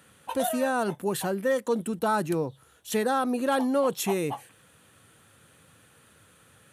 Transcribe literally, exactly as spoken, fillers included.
especial, pues saldré con tu tallo. Será mi gran noche.